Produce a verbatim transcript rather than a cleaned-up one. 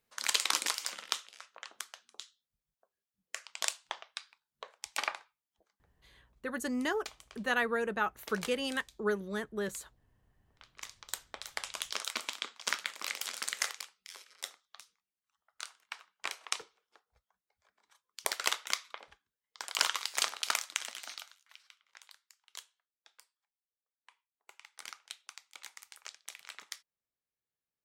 There was a note that I wrote about forgetting relentless